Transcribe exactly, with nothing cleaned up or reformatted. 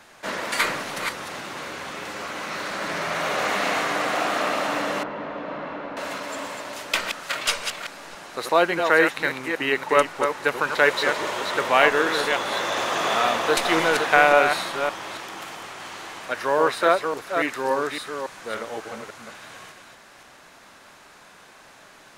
The sliding tray can be equipped with different types of dividers. Um, this unit has a drawer set with three drawers that open.